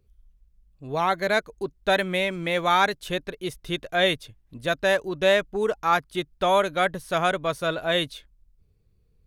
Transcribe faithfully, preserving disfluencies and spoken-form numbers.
वागड़क उत्तरमे मेवाड़ क्षेत्र स्थित अछि जतय उदयपुर आ चित्तौड़गढ़ सहर बसल अछि।